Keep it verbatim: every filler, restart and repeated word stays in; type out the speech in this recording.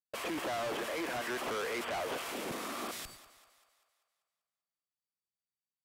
two thousand eight hundred for eight thousand.